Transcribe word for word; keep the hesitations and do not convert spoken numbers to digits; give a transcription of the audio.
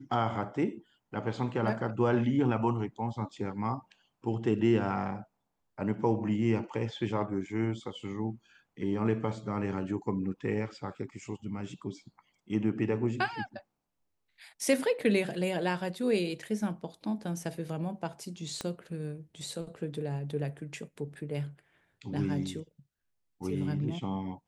A raté, la personne qui a la carte doit lire la bonne réponse entièrement pour t'aider à, à ne pas oublier. Après, ce genre de jeu, ça se joue et on les passe dans les radios communautaires. Ça a quelque chose de magique aussi et de pédagogique. C'est vrai que les- les- la radio est très importante, hein, ça fait vraiment partie du socle, du socle de la, de la culture populaire, la Oui, radio. C'est oui, les vraiment... gens,